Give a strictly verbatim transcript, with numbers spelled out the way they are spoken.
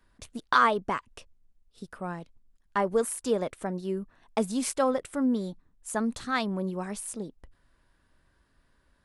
the eye back," he cried. "I will steal it from you, as you stole it from me, some time when you are asleep."